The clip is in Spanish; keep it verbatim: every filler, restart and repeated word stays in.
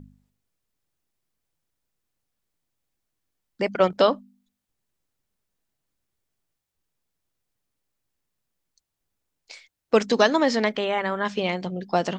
De pronto, Portugal no me suena que haya ganado una final en dos mil cuatro.